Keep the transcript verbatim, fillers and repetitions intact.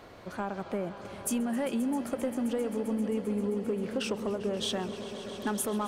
Харгате. Тимыхе имо тхте тымжая булгунды буйлуга ихы шохала гэше. Нам салма